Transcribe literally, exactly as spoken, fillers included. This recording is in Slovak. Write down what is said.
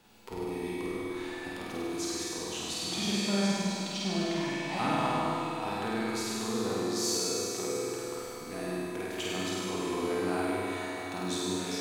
pohyb patologickej spoločnosti. Čiže skoro som skutočne lekár. Áno, ale tak ako ste povedali, z, to je tak, neviem, predvčerom sme boli vo Vernári a tam zúmreli